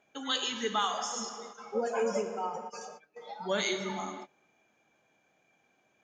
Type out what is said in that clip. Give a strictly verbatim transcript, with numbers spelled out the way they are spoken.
What is it, boss? What is it, boss? What is it, boss?